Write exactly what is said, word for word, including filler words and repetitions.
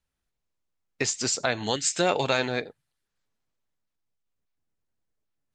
Ist es ein Monster oder eine...